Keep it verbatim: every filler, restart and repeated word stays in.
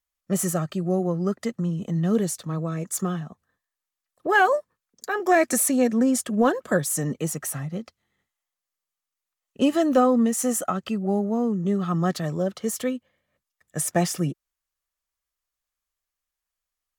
Missus Akiwowo looked at me and noticed my wide smile. Well, I'm glad to see at least one person is excited. Even though Missus Akiwowo knew how much I loved history, especially